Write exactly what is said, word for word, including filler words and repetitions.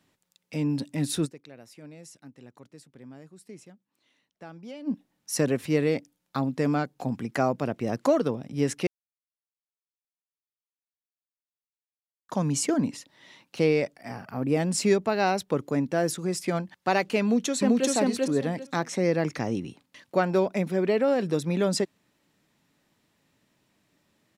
en, en sus declaraciones ante la Corte Suprema de Justicia, también se refiere a un tema complicado para Piedad Córdoba, y es que comisiones que uh, habrían sido pagadas por cuenta de su gestión para que muchos empresarios, muchos empresarios pudieran acceder al CADIVI. Cuando en febrero del dos mil once